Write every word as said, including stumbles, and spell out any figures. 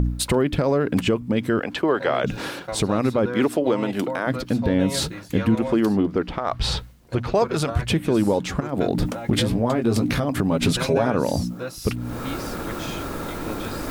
storyteller and joke maker and tour guide, surrounded by beautiful women who act and dance and dutifully remove their tops. The club isn't particularly well traveled, which is why it doesn't count for much as collateral. But